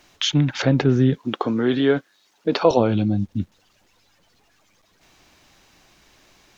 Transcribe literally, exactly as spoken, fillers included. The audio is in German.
Action, Fantasy und Komödie mit Horrorelementen.